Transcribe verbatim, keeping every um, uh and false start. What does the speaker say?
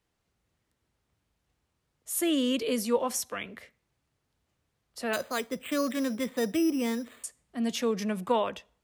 Seed is your offspring. So it's like the children of disobedience and the children of God.